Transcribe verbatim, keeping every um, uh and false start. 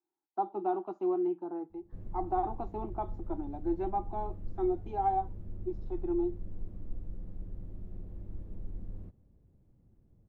तब तो दारू का सेवन नहीं कर रहे थे। आप दारू का सेवन कब से करने लगे? जब आपका संगति आया इस क्षेत्र में।